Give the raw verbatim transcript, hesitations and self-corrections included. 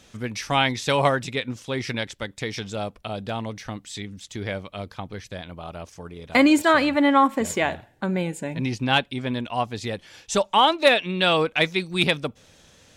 We've been trying so hard to get inflation expectations up. Uh, Donald Trump seems to have accomplished that in about uh, forty-eight hours. And he's not so, even in office yeah, yet. Yeah. Amazing. And he's not even in office yet. So on that note, I think we have the